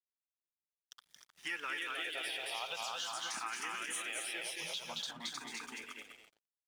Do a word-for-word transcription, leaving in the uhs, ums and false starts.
Hier leitet das Finale zwischen Italien und Montenegro.